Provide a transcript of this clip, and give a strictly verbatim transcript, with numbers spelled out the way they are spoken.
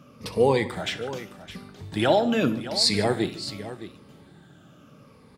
Toy Crusher. The all-new C R V.